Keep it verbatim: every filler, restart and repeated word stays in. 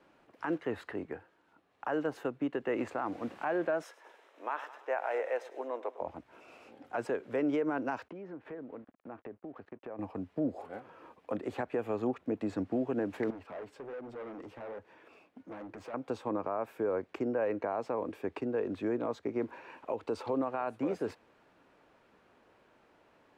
Angriffskriege, all das verbietet der Islam und all das macht der I S ununterbrochen. Also wenn jemand nach diesem Film und nach dem Buch, es gibt ja auch noch ein Buch, ja. Und ich habe ja versucht, mit diesem Buch und dem Film nicht reich zu werden, sondern ich habe mein gesamtes Honorar für Kinder in Gaza und für Kinder in Syrien ausgegeben. Auch das Honorar dieses